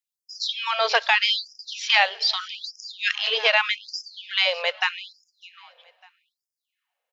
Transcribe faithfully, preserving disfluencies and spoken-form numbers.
Monosacárido inicial solo y ligeramente soluble en metanol.